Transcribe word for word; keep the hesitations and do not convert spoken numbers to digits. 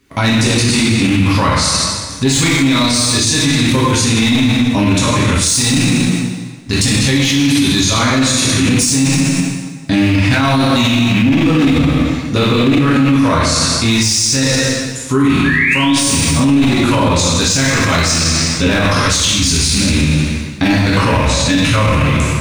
Identity in Christ. This week we are specifically focusing in on the topic of sin, the temptations, the desires to commit sin, and how the new believer, the believer in Christ, is set free from sin only because of the sacrifices that our Christ Jesus made at the cross and Calvary.